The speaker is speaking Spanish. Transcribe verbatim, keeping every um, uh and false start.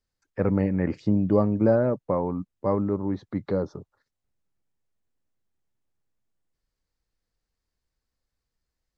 Hermenegildo Anglada, Paul- Pablo Ruiz Picasso.